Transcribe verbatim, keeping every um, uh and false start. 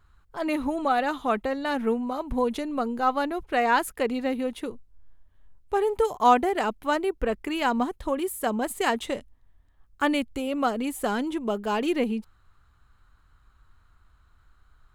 અને હું મારા હોટલના રૂમમાં ભોજન મંગાવવાનો પ્રયાસ કરી રહ્યો છું, પરંતુ ઓર્ડર આપવાની પ્રક્રિયામાં થોડી સમસ્યા છે, અને તે મારી સાંજ બગાડી રહી.